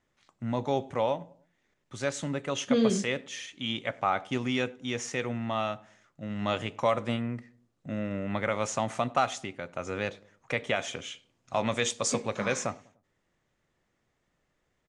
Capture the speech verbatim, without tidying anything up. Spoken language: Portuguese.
uma GoPro, pusesse um daqueles Hum, capacetes e, epá, aquilo ia, ia ser uma, uma recording, um- uma gravação fantástica, estás a ver? O que é que achas? Alguma vez te passou pela epá. cabeça?